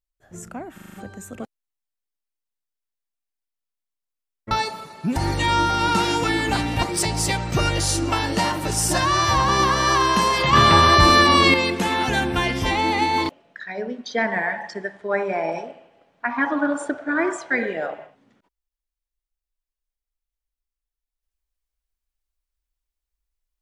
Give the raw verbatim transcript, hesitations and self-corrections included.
scarf with this little. No, since you push my life aside, I'm out of my head. Kylie Jenner to the foyer. I have a little surprise for you.